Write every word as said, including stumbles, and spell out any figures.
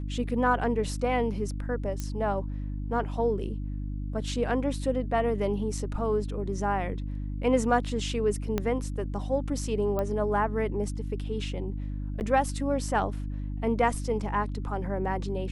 She could not understand his purpose, no, not wholly, but she understood it better than he supposed or desired, inasmuch as she was convinced that the whole proceeding was an elaborate mystification, addressed to herself and destined to act upon her imagination.